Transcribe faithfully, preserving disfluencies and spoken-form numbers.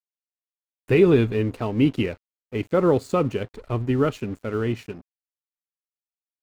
They live in Kalmykia, a federal subject of the Russian Federation.